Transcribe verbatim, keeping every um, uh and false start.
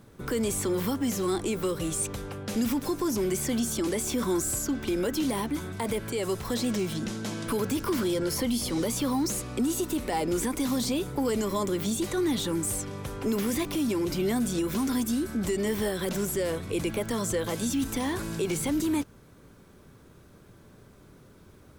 Connaissons vos besoins et vos risques. Nous vous proposons des solutions d'assurance souples et modulables, adaptées à vos projets de vie. Pour découvrir nos solutions d'assurance, n'hésitez pas à nous interroger ou à nous rendre visite en agence. Nous vous accueillons du lundi au vendredi de neuf heures à douze heures et de quatorze heures à dix-huit heures et le samedi matin.